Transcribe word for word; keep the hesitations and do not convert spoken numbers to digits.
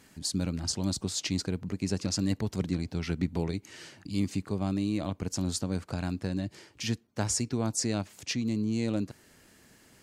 smerom na Slovensko z Čínskej republiky. Zatiaľ sa nepotvrdili to, že by boli infikovaní, ale predsa len zostávajú v karanténe. Čiže tá situácia v Číne nie je len